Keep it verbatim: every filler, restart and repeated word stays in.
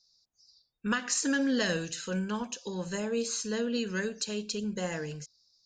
Maximum load for not or very slowly rotating bearings.